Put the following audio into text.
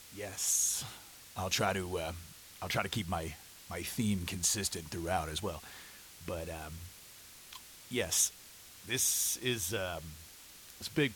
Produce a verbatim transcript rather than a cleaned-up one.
Yes. I'll try to, uh, I'll try to keep my, my theme consistent throughout as well. But, um, yes, this is, um, it's a big,